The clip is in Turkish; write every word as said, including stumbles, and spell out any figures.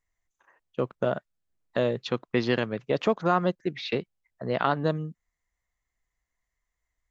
Çok da evet, çok beceremedik. Ya çok zahmetli bir şey. Hani annem